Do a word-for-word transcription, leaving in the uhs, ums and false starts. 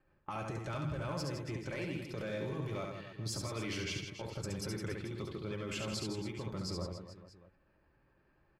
Ale tej Tampe naozaj tie trady, ktoré urobila, my sa bavili, že odchádzajú celý tretí útok, toto nemajú šancu vykompenzovať.